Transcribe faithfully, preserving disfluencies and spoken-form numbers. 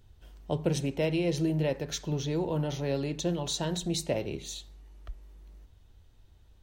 El presbiteri és l'indret exclusiu on es realitzen els Sants Misteris.